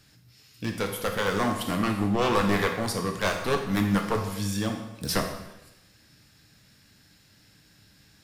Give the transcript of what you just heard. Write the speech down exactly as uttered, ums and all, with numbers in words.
Et tu as tout à fait raison. Finalement, Google a des réponses à peu près à tout, mais il n'a pas de vision. C'est ça.